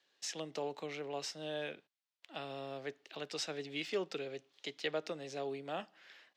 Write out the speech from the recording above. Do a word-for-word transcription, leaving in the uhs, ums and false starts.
si len toľko, že vlastne uh, veď, ale to sa veď vyfiltruje, veď keď teba to nezaujíma,